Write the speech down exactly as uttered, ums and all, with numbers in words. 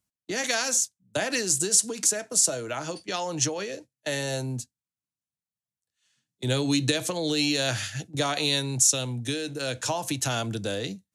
yeah, guys, that is this week's episode. I hope y'all enjoy it. And, you know, we definitely uh, got in some good uh, coffee time today.